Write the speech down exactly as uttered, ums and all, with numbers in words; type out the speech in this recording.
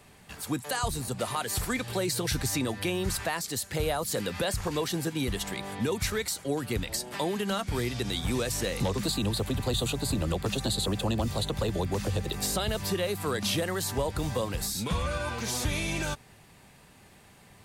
With thousands of the hottest free-to-play social casino games, fastest payouts, and the best promotions in the industry. No tricks or gimmicks. Owned and operated in the U S A. Moto Casino is a free-to-play social casino. No purchase necessary. twenty-one plus to play. Void where prohibited. Sign up today for a generous welcome bonus. Moto Casino.